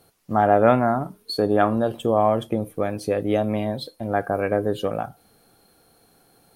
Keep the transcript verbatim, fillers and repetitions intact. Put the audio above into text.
Maradona seria un dels jugadors que influenciaria més en la carrera de Zola.